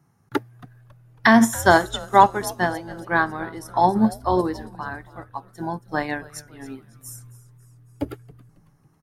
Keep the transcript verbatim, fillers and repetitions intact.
As such, proper spelling and grammar is almost always required for optimal player experience.